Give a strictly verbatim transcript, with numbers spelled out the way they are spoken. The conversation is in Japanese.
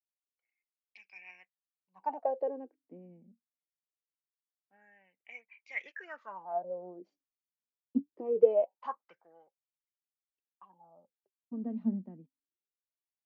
だから、なかなか当たらなくて。はい。え、じゃあ、郁也さんは、あの、いっかいでパッてこうあの、飛んだり跳ねたり